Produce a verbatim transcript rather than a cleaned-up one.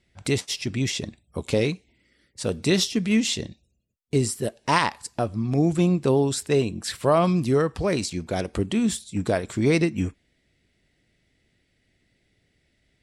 distribution, okay? So distribution is the act of moving those things from your place. You've got to produce, you've got to create it, you